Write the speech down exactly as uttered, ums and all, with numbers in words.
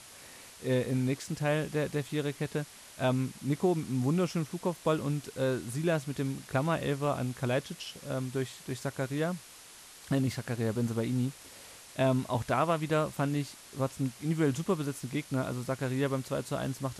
äh, im nächsten Teil der, der Viererkette. Ähm, Nico mit einem wunderschönen Flugkopfball und äh, Silas mit dem Klammerelfer an Kalajdzic ähm, durch, durch Zakaria. Äh, nicht Zakaria, Bensebaini. Ähm, auch da war wieder, fand ich, war es ein individuell super besetzter Gegner. Also Zakaria beim zwei zu eins macht